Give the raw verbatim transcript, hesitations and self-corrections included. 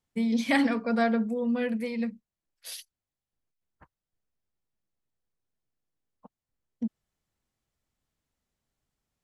Değil yani, o kadar da boomer değilim.